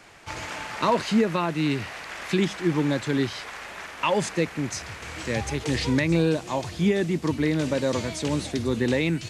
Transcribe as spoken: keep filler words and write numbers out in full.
Auch hier war die Pflichtübung natürlich aufdeckend der technischen Mängel. Auch hier die Probleme bei der Rotationsfigur Delane.